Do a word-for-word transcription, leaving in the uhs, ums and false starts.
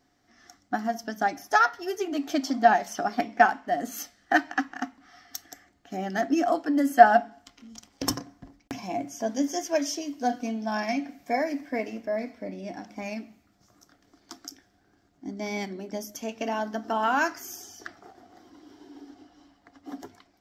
My husband's like, stop using the kitchen knife. So I got this. Okay, let me open this up. Okay, so this is what she's looking like. Very pretty, very pretty, okay. And then we just take it out of the box.